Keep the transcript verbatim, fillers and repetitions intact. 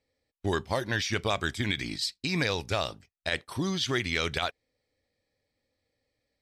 For partnership opportunities, email Doug at cruise radio dot com.